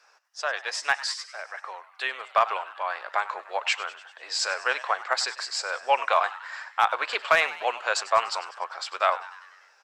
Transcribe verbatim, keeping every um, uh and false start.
So this next uh, record, Doom of Babylon by a band called Watchmen, is uh, really quite impressive because it's uh, one guy. Uh, we keep playing one-person bands on the podcast without